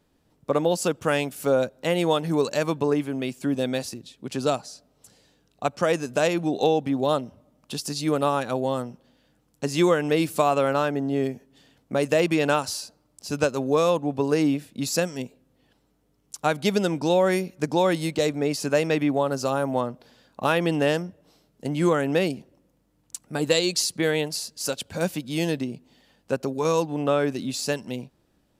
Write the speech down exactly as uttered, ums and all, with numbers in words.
But I'm also praying for anyone who will ever believe in me through their message, which is us. I pray that they will all be one, just as you and I are one. As you are in me, Father, and I am in you, may they be in us, so that the world will believe you sent me. I've given them glory, the glory you gave me, so they may be one as I am one. I am in them, and you are in me. May they experience such perfect unity that the world will know that you sent me